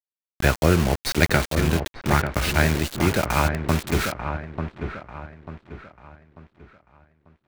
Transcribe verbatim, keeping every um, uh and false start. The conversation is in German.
Wer Rollmops lecker findet, mag wahrscheinlich jede Art von Fisch.